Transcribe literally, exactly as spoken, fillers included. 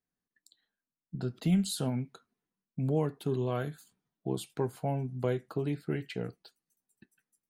The theme song, "More to Life", was performed by Cliff Richard.